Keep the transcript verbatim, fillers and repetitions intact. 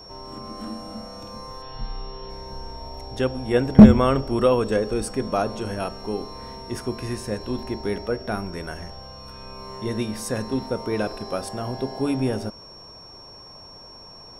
जब यंत्र निर्माण पूरा हो जाए तो इसके बाद जो है आपको इसको किसी सहतूत के पेड़ पर टांग देना है। यदि सहतूत का पेड़ आपके पास ना हो तो कोई भी ऐसा